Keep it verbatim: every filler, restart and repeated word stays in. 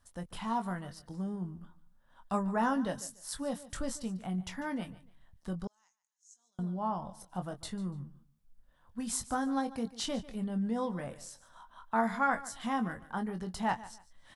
the cavernous gloom. Around us, swift twisting and turning, the black, sullen walls of a tomb. We spun like a chip in a mill race, our hearts hammered under the test.